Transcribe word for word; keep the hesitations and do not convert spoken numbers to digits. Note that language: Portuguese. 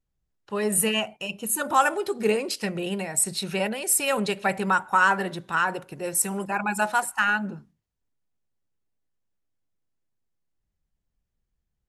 Pois é, é que São Paulo é muito grande também, né? Se tiver, nem sei onde é que vai ter uma quadra de pádel, porque deve ser um lugar mais afastado.